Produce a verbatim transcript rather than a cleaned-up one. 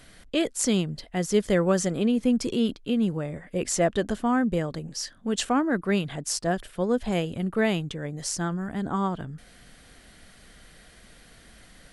It seemed as if there wasn't anything to eat anywhere except at the farm buildings, which Farmer Green had stuffed full of hay and grain during the summer and autumn.